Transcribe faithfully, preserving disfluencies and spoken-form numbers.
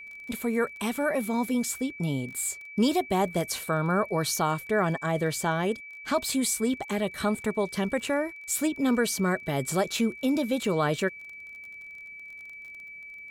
For your ever-evolving sleep needs. Need a bed that's firmer or softer on either side? Helps you sleep at a comfortable temperature? Sleep Number smart beds let you individualize your